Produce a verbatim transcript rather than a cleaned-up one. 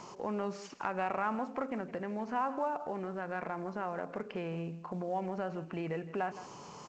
o nos agarramos porque no tenemos agua o nos agarramos ahora porque cómo vamos a suplir el plástico